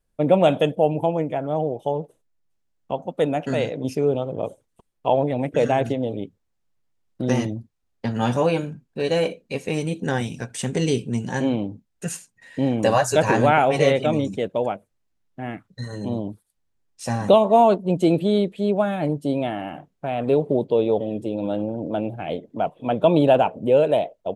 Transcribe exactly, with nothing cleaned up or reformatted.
มันก็เหมือนเป็นปมเขาเหมือนกันว่าโหเขาเขาก็เป็นนักเตะมีชื่อเนาะแต่แบบเขายังไม่เคยได้พรีเมียร์ลีกอืแต่มอย่างน้อยเขายังเคยได้ เอฟ เอ นิดหน่อยกับแชมเปี้ยนลีกหนึ่งอัน อืมอืม แต่ว่าสุดก็ถือท้ายมันก็ไม่ว่าโอเคก็มีได้พรีเมียร์ลีกเกียรติประวัติอ่าเออืม อใช่ก็ก็จริงๆพี่พี่ว่าจริงๆอ่ะแฟนลิเวอร์พูลตัวยงจริงๆมันมันหายแบบมันก็มีระดับเยอะแหละแต่